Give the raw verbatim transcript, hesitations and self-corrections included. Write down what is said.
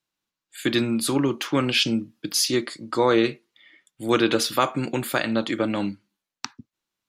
Für den solothurnischen Bezirk Gäu wurde das Wappen unverändert übernommen.